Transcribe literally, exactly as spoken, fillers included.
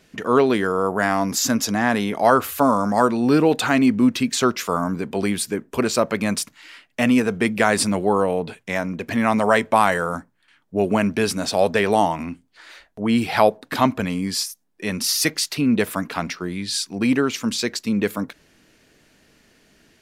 earlier around Cincinnati, our firm, our little tiny boutique search firm that believes that put us up against any of the big guys in the world, and depending on the right buyer, will win business all day long. We help companies in sixteen different countries, leaders from sixteen different